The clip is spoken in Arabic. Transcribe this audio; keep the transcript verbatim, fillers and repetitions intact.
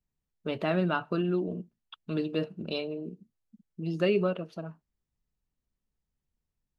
بيتعامل مع كله. مش ب... يعني مش زي بره بصراحة.